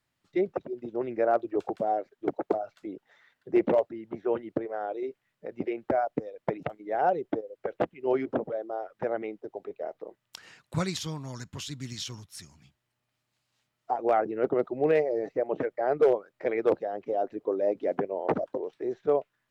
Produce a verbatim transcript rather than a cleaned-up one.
utenti, quindi non in grado di occuparsi, di occuparsi dei propri bisogni primari, eh, diventa per, per i familiari, per, per tutti noi un problema veramente complicato. Quali sono le possibili soluzioni? Ah, guardi, noi come Comune stiamo cercando, credo che anche altri colleghi abbiano fatto lo stesso,